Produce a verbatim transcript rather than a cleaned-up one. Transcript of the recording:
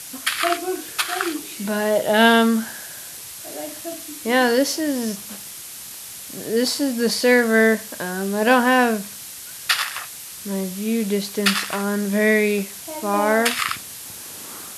But um yeah, this is this is the server. um I don't have my view distance on very far,